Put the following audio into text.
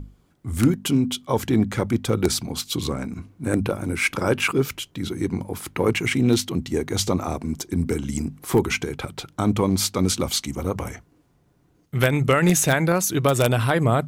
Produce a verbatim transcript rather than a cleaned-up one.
wütend auf den Kapitalismus zu sein, nennt er eine Streitschrift, die soeben auf Deutsch erschienen ist und die er gestern Abend in Berlin vorgestellt hat. Anton Stanislawski war dabei. Wenn Bernie Sanders über seine Heimat